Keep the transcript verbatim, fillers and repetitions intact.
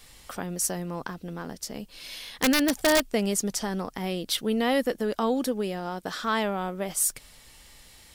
chromosomal abnormality. And then the third thing is maternal age. We know that the older we are, the higher our risk